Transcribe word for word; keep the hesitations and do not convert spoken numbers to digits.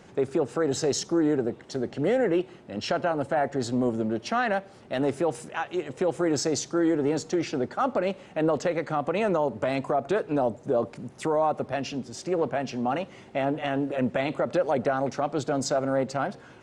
They feel free to say screw you to the, to the community and shut down the factories and move them to China. And they feel, feel free to say screw you to the institution of the company, and they'll take a company and they'll bankrupt it, and they'll, they'll throw out the pension, steal the pension money, and, and, and bankrupt it like Donald Trump has done seven or eight times.